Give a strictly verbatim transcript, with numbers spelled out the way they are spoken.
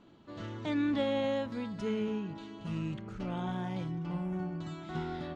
And every day he'd cry and moan,